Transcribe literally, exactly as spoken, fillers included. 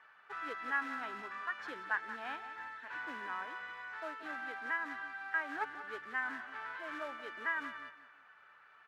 Việt Nam ngày một phát triển bạn nhé. Hãy cùng nói, tôi yêu Việt Nam, I love Việt Nam, hello Việt Nam.